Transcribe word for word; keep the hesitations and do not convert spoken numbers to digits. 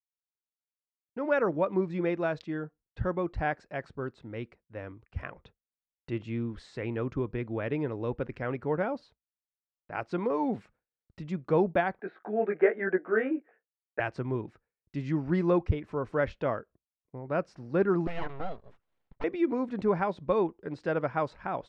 No matter what moves you made last year, TurboTax experts make them count. Did you say no to a big wedding and elope at the county courthouse? That's a move. Did you go back to school to get your degree? That's a move. Did you relocate for a fresh start? Well, that's literally a move. Maybe you moved into a houseboat instead of a house house.